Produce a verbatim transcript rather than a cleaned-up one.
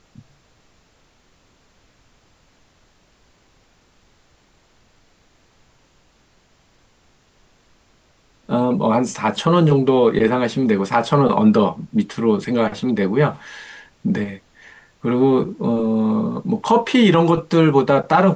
어, 뭐, 한 사천 원 정도 예상하시면 되고, 사천 원 언더 밑으로 생각하시면 되고요. 네. 그리고, 어, 뭐, 커피 이런 것들보다 다른